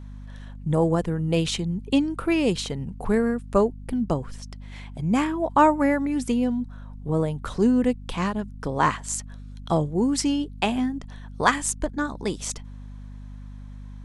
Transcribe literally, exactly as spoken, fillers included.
No other nation in creation queerer folk can boast, and now our rare museum will include a cat of glass, a woozy, and, last but not least,